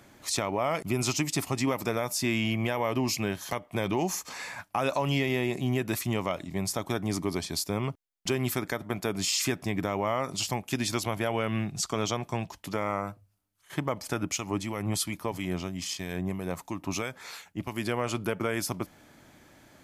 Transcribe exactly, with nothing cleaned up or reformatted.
chciała, więc rzeczywiście wchodziła w relacje i miała różnych partnerów, ale oni jej nie definiowali, więc to akurat nie zgodzę się z tym. Jennifer Carpenter świetnie grała, zresztą kiedyś rozmawiałem z koleżanką, która chyba wtedy przewodziła Newsweekowi, jeżeli się nie mylę, w kulturze i powiedziała, że Debra jest obecnie